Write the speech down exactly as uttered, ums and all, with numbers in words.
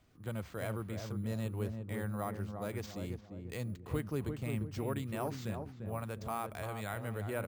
going to forever be cemented with Aaron Rodgers' legacy, and quickly became Jordy Nelson, one of the top. I mean, I remember he had